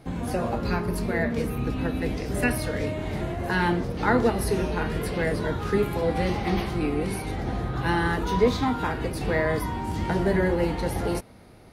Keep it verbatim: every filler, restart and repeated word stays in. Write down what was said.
So a pocket square is the perfect accessory. Um, our well-suited pocket squares are pre-folded and fused. Uh, traditional pocket squares are literally just a